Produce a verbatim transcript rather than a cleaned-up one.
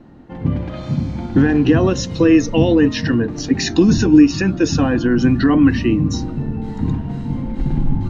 Vangelis plays all instruments, exclusively synthesizers and drum machines.